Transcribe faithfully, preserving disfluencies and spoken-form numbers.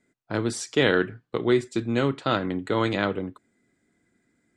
I was scared, but wasted no time in going out and